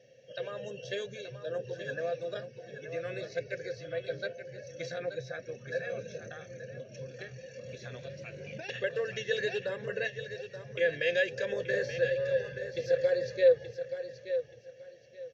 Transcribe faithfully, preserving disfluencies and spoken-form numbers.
तमाम उन सहयोगी दलों को भी धन्यवाद दूंगा कि जिन्होंने संकट के समय के अंदर किसानों के साथ छोड़ के किसानों का साथ दिया। पेट्रोल डीजल के जो दाम बढ़ रहे हैं, ये महंगाई कम हो देश की सरकार इसके सरकार इसके